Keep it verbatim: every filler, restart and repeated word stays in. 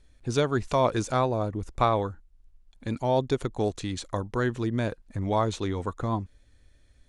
His every thought is allied with power, and all difficulties are bravely met and wisely overcome.